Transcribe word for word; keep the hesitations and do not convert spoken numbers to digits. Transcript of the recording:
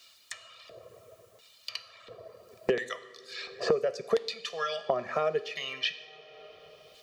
There you go. So that's a quick tutorial on how to change